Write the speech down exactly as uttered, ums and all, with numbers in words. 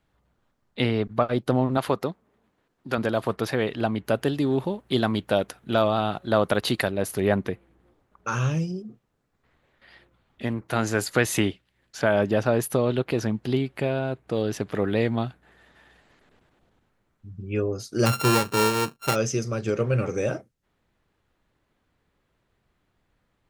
Eh, va y toma una foto donde la foto se ve la mitad del dibujo y la mitad la, la otra chica, la estudiante. Ay, Entonces, pues sí, o sea, ya sabes todo lo que eso implica, todo ese problema. Dios, ¿la estudiante sabe si es mayor o menor de edad?